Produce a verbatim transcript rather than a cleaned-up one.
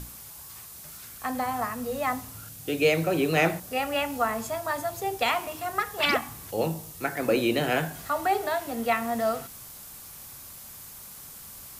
Anh đang làm gì vậy anh? Chơi game, có gì không em? Game game hoài, sáng mai sắp xếp trả em đi khám mắt nha. Ủa, mắt em bị gì nữa hả? Không biết nữa, nhìn gần là được.